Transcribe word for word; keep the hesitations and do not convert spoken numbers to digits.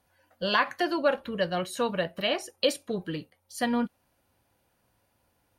L'acte d'obertura del sobre tres és públic, s'anunciarà.